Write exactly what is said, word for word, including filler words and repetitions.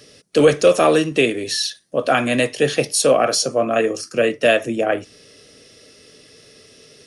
Dywedodd Alun Davies fod angen edrych eto ar y safonau wrth greu deddf iaith.